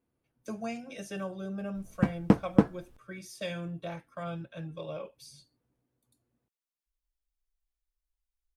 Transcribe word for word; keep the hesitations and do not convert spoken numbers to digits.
The wing is an aluminum frame covered with pre-sewn Dacron envelopes.